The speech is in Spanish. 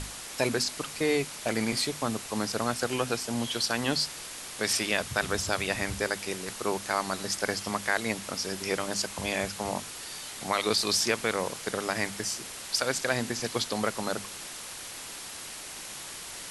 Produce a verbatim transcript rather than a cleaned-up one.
Tal vez porque al inicio, cuando comenzaron a hacerlos hace muchos años, pues sí, ya tal vez había gente a la que le provocaba malestar estomacal y entonces dijeron esa comida es como, como algo sucia, pero, pero la gente, sí- sabes que la gente se acostumbra a comer